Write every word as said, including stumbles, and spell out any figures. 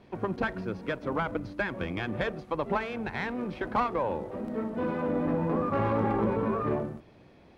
From Texas gets a rapid stamping and heads for the plane and Chicago.